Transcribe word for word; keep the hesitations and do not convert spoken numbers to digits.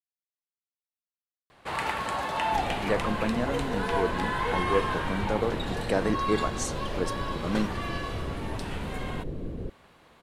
Le acompañaron en el podio Alberto Contador y Cadel Evans, respectivamente.